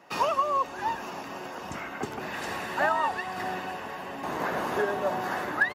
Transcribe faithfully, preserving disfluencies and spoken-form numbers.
哎呦！天哪！